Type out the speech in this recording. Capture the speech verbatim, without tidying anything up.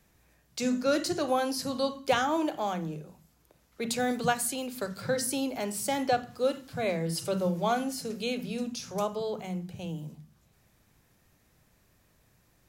Do good to the ones who look down on you. Return blessing for cursing and send up good prayers for the ones who give you trouble and pain.